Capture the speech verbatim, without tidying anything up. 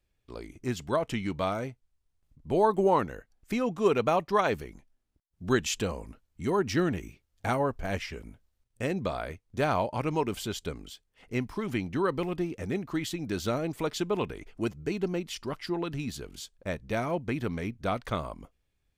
is brought to you by Borg Warner, feel good about driving. Bridgestone, your journey, our passion. And by Dow Automotive Systems, improving durability and increasing design flexibility with Betamate structural adhesives at dow betamate dot com.